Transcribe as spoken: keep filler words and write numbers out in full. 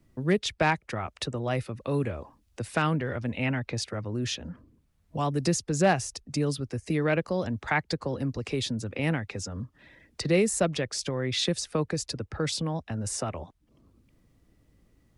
rich backdrop to the life of Odo, the founder of an anarchist revolution. While The Dispossessed deals with the theoretical and practical implications of anarchism, today's subject story shifts focus to the personal and the subtle.